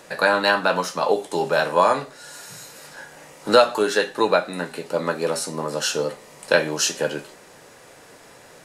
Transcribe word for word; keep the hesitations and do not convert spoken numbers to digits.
Ajánlnám, bár most már október van, de akkor is egy próbát mindenképpen megér, azt mondom, ez a sör. Tehát jó sikerült.